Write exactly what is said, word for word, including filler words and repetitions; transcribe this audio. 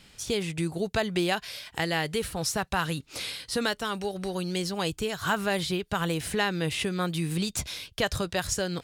siège du groupe Albéa à la Défense à Paris. Ce matin à Bourbourg, une maison a été ravagée par les flammes chemin du Vlite. Quatre personnes